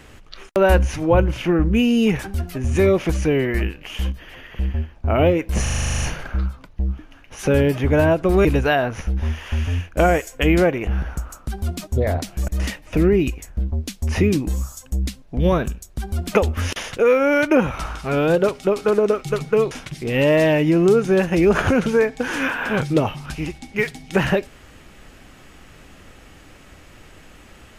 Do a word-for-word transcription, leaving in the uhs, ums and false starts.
So that's one for me, zero for Surge. Alright. Surge, you're gonna have to win his ass. Alright, are you ready? Yeah. Three, two, one, go. Uh, no. Uh, no, no, no, no, no, no, no. Yeah, you lose it. You lose it. No. Get back.